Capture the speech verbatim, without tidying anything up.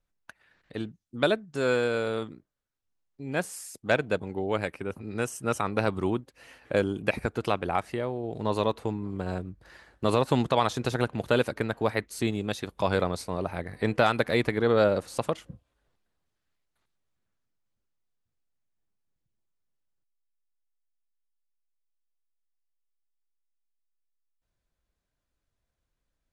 البلد آه، ناس باردة من جواها كده، ناس ناس عندها برود. الضحكة بتطلع بالعافية، ونظراتهم آم، نظراتهم طبعا عشان انت شكلك مختلف، اكنك واحد صيني ماشي في القاهرة مثلا ولا حاجة. انت عندك اي تجربة في السفر؟